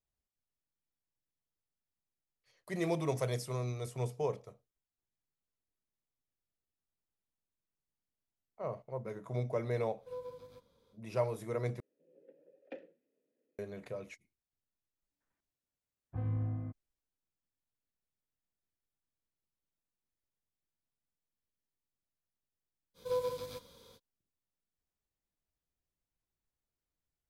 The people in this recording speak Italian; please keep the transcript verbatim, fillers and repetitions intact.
Quindi mo tu non fai nessuno, nessuno sport? Ah, vabbè, che comunque almeno, diciamo, sicuramente nel calcio.